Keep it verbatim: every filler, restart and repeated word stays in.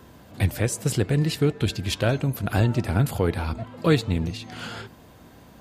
Ein Fest, das lebendig wird durch die Gestaltung von allen, die daran Freude haben. Euch nämlich.